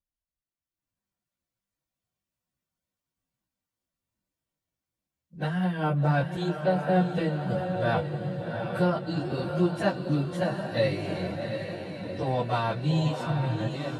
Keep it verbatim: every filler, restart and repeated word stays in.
ได้ครับบางที่ก็แค่เป็นเหมือนแบบก็เออรู้จักรู้จักไอตัวบาร์บี้ใช่ไหมเนี่ย